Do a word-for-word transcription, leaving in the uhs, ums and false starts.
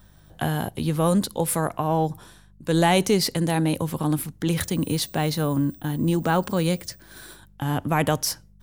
uh, je woont, of er al beleid is en daarmee of er al een verplichting is bij zo'n uh, nieuwbouwproject, uh, waar dat